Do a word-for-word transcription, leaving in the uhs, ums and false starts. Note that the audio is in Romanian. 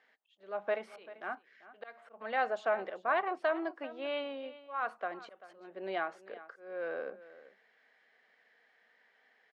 și de la farisei, da? Și dacă formulează așa întrebarea, înseamnă că ei cu asta încep să învinuiască, că